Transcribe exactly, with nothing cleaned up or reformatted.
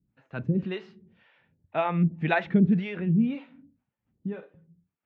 Tatsächlich. Ähm, vielleicht könnte die Regie hier